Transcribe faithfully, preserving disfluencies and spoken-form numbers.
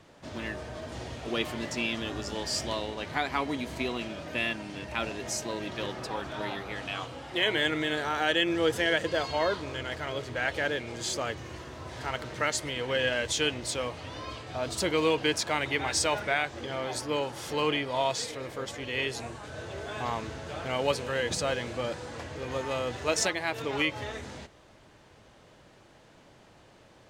when you're away from the team and it was a little slow? Like, how, how were you feeling then, and how did it slowly build toward where you're here now? Yeah, man. I mean, I, I didn't really think I got hit that hard, and then I kind of looked back at it and just, like, kind of compressed me a way that it shouldn't. So uh, it just took a little bit to kind of get myself back. You know, it was a little floaty loss for the first few days, and, um, you know, it wasn't very exciting. But the, the, the second half of the week,